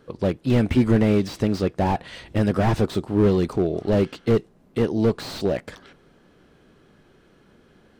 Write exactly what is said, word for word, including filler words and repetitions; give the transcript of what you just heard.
like E M P grenades, things like that, and the graphics look really cool. Like, it, it looks slick.